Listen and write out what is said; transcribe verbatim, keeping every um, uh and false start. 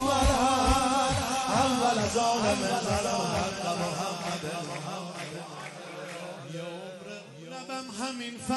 أول ظالم ظلم حق محمد.